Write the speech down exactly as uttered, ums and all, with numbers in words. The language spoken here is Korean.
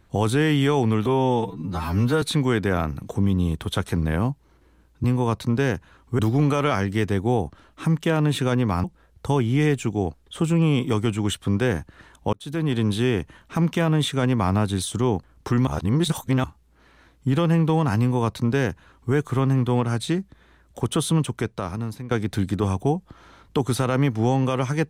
어제에 이어 오늘도 남자친구에 대한 고민이 도착했네요. 닌 것 같은데 왜 누군가를 알게 되고 함께하는 시간이 많고 더 이해해주고 소중히 여겨주고 싶은데 어찌된 일인지 함께하는 시간이 많아질수록 불만 아닙니다. 그냥 이런 행동은 아닌 것 같은데 왜 그런 행동을 하지? 고쳤으면 좋겠다 하는 생각이 들기도 하고 또 그 사람이 무언가를 하겠다